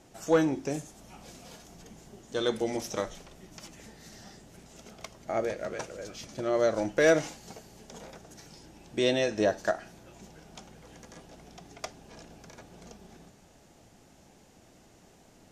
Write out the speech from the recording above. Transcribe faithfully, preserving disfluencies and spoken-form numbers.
fuente, ya les voy a mostrar. A ver, a ver, a ver, que no me voy a romper. Viene de acá.